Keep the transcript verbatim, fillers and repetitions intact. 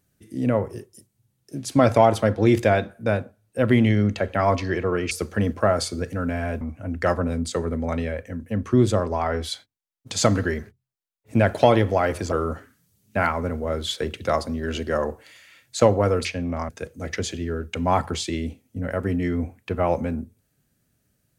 You know, it, it's my thought, it's my belief that that every new technology or iteration, the printing press, the internet, and governance over the millennia im- improves our lives to some degree. And that quality of life is better now than it was, say, two thousand years ago. So whether it's in uh, electricity or democracy, you know, every new development